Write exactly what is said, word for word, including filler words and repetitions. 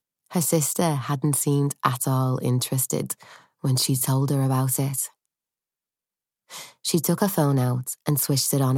Her sister hadn't seemed at all interested when she told her about it. She took her phone out and switched it on